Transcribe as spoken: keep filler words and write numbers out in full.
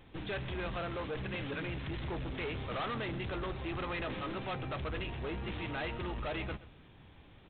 విద్యార్థి వ్యవహారంలో వెంటనే నిర్ణయం తీసుకోకుంటే రానున్న ఎన్నికల్లో తీవ్రమైన భంగపాటు తప్పదని వైసీపీ నాయకులు కార్యకర్తలు